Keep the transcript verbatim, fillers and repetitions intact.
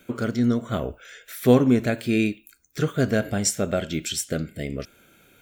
Cardio Know-how w formie takiej trochę dla Państwa bardziej przystępnej.